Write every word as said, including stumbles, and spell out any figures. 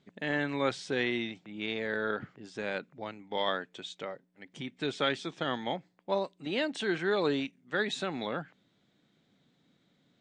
And let's say the air is at one bar to start. I'm going to keep this isothermal. Well, the answer is really very similar.